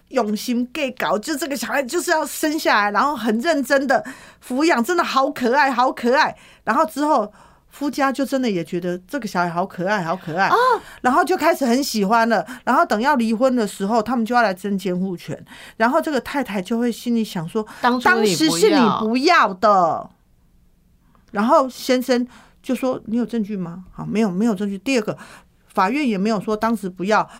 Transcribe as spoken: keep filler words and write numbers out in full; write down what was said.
用心计较，就这个小孩就是要生下来，然后很认真的抚养，真的好可爱好可爱。然后之后夫家就真的也觉得这个小孩好可爱好可爱、哦、然后就开始很喜欢了。然后等要离婚的时候，他们就要来争监护权，然后这个太太就会心里想说当时是你不要的，然后先生就说你有证据吗？好，没有没有证据。第二个，法院也没有说当时不要，